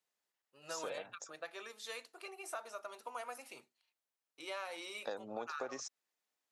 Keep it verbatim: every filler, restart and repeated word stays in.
Não certo. é exatamente daquele jeito, porque ninguém sabe exatamente como é, mas enfim. E aí... É muito parecido.